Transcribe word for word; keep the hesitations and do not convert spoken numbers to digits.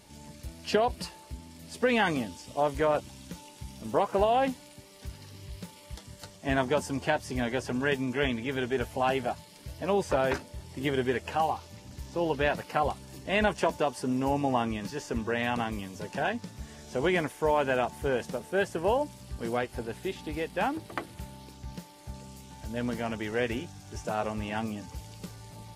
chopped spring onions. I've got some broccoli, and I've got some capsicum. I've got some red and green to give it a bit of flavour, and also to give it a bit of colour. It's all about the colour. And I've chopped up some normal onions, just some brown onions, okay? So we're going to fry that up first. But first of all, we wait for the fish to get done, and then we're going to be ready to start on the onion.